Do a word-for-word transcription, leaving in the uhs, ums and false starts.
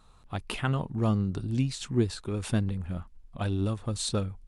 I cannot run the least risk of offending her. I love her so.